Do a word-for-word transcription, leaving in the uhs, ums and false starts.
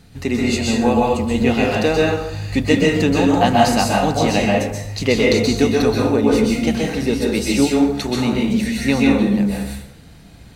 Télévision Award du meilleur acteur que David Tennant annonça en direct qu'il avait quitté Doctor Who à l'issue de quatre épisodes spéciaux tournés et diffusés en deux mille neuf.